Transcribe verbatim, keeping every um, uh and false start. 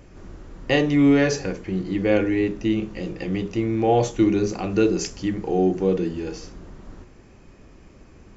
N U S have been evaluating and admitting more students under the scheme over the years